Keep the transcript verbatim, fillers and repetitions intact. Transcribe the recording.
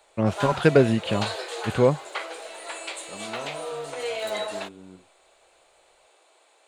Pour l'instant, très basique, hein. Et toi? Bah, moi, il y a de